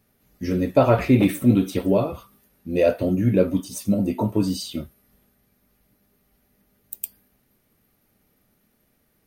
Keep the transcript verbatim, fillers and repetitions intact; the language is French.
Je n'ai pas raclé les fonds de tiroir, mais attendu l'aboutissement des compositions.